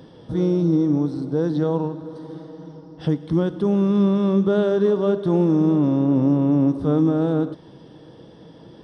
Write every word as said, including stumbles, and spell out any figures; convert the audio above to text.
فيه مزدجر حكمة بالغة فما